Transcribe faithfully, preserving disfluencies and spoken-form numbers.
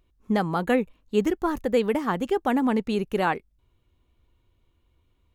நம் மகள் எதிர்பார்த்ததை விட அதிக பணம் அனுப்பியிருக்கிறாள்